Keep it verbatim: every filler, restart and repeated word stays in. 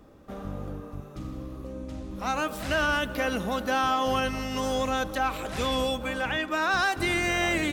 عرفناك الهدى والنور تحدو بالعباد